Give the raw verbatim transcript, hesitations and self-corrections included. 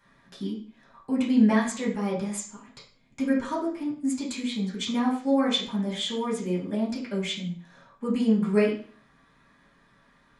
or to be mastered by a despot, the republican institutions which now flourish upon the shores of the Atlantic Ocean will be in great